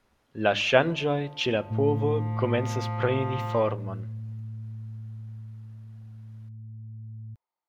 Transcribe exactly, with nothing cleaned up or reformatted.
La ŝanĝoj ĉe la povo komencas preni formon.